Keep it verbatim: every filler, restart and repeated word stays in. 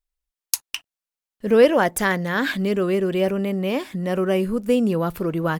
Rũũĩ rwa Tana nĩ rũũĩ rũrĩa rũnene na rũraihu thĩinĩ wa bũrũri wa